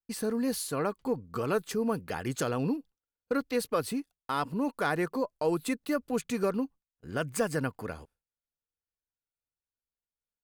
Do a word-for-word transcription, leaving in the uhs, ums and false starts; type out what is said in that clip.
मानिसहरूले सडकको गलत छेउमा गाडी चलाउनु र त्यसपछि आफ्नो कार्यको औचित्य पुष्टि गर्नु लज्जाजनक कुरा हो।